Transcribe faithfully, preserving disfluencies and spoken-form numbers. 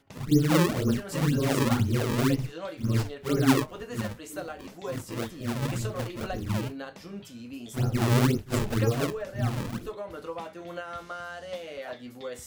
Oggi non siete doventi ovviamente ci sono ricorsi nel programma, potete sempre installare i V S T, che sono dei plugin aggiuntivi installati. Su K W R A punto com trovate una marea di V S